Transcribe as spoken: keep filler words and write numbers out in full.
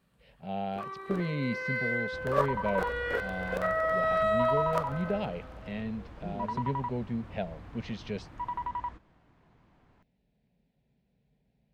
Uh, it's a pretty simple story about uh, what happens when you go to, when you die, and uh, some people go to hell, which is just